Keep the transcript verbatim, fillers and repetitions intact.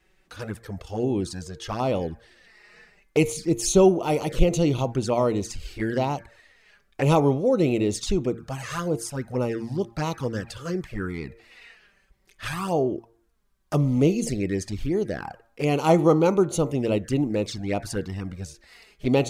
kind of composed as a child. It's it's so, I, I can't tell you how bizarre it is to hear that and how rewarding it is too, but but how it's like when I look back on that time period, how amazing it is to hear that. And I remembered something that I didn't mention in the episode to him because he mentioned